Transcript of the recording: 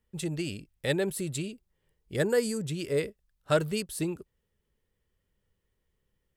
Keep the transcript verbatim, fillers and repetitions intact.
చింది ఎన్ఎంసిజి, ఎన్ఐయుజిఏ, హర్దీప్ సింగ్